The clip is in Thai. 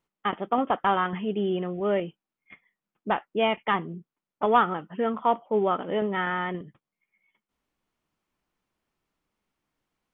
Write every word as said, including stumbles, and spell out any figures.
อาจจะต้องจัดตารางให้ดีนะเว้ยแบบแยกกันระหว่างแบบเรื่องครอบครัวกับเรื่องงาน